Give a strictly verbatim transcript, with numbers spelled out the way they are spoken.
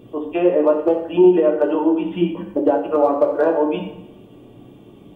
उसके एवज में क्रीमी लेयर का जो ओबीसी जाति प्रमाण पत्र है वो भी